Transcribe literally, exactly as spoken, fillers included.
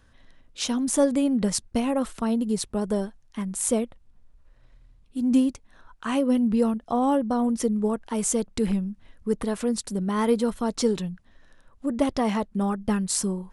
Shams al-Din despaired of finding his brother and said, "Indeed, I went beyond all bounds in what I said to him with reference to the marriage of our children. Would that I had not done so."